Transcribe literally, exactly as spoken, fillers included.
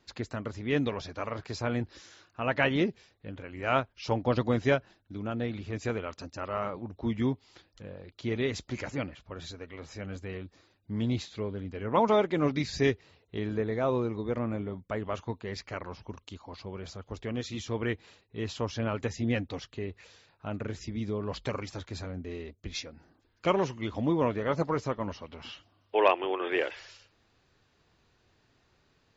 que están recibiendo, los etarras que salen a la calle, en realidad son consecuencia de una negligencia de la Ertzaintza. Urkullu eh, quiere explicaciones por esas declaraciones del ministro del Interior. Vamos a ver qué nos dice el delegado del Gobierno en el País Vasco, que es Carlos Urquijo, sobre estas cuestiones y sobre esos enaltecimientos que han recibido los terroristas que salen de prisión. Carlos Urquijo, muy buenos días. Gracias por estar con nosotros. Hola, muy buenos días.